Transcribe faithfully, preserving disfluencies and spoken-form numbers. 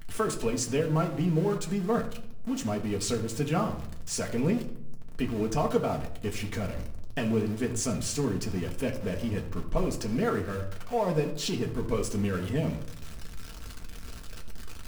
First place, there might be more to be learned, which might be of service to John. Secondly, people would talk about it if she cut him, and would invent some story to the effect that he had proposed to marry her, or that she had proposed to marry him.